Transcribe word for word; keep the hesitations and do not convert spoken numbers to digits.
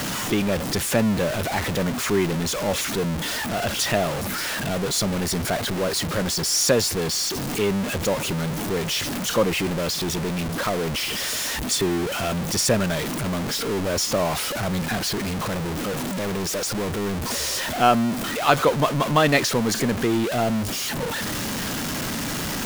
being a defender of academic freedom is often uh, a tell uh, that someone is in fact a white supremacist. Says this in a document which Scottish universities are being encouraged to um, disseminate amongst all their staff. I mean, absolutely incredible, but there it is, that's the world we're in. Um, I've got, my, my next one was going to be... Um,